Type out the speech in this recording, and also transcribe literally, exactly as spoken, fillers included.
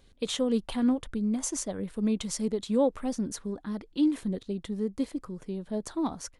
It surely cannot be necessary for me to say that your presence will add infinitely to the difficulty of her task.